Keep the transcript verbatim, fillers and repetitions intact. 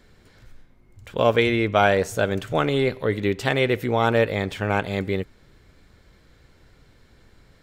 twelve eighty by seven twenty, or you could do ten eighty if you wanted and turn on ambient.